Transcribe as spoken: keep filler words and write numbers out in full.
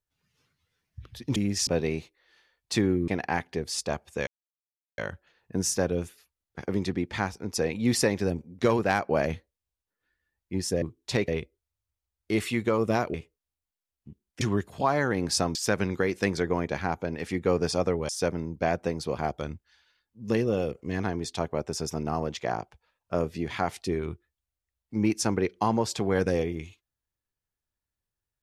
to somebody to an active step there, instead of having to be passive and saying, you saying to them, go that way. You say, take a, if you go that way, requiring some seven great things are going to happen. If you go this other way, seven bad things will happen. Layla Mannheim used to talk about this as the knowledge gap of you have to meet somebody almost to where they